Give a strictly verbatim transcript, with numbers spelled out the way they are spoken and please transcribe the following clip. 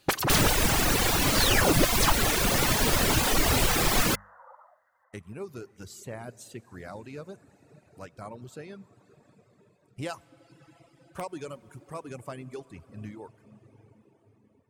And you know the, the sad, sick reality of it? Like Donald was saying? Yeah. Probably gonna probably gonna find him guilty in New York.